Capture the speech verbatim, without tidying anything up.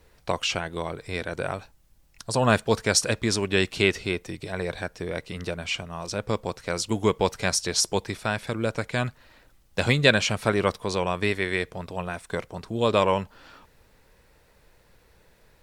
tagsággal éred el. Az OnLive Podcast epizódjai két hétig elérhetőek ingyenesen az Apple Podcast, Google Podcast és Spotify felületeken, de ha ingyenesen feliratkozol a double-u double-u double-u pont onlivekör pont hu oldalon,